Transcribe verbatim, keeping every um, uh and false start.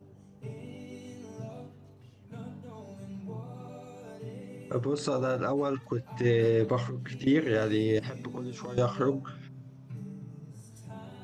بص انا الاول كنت بخرج كتير، يعني احب كل شويه اخرج.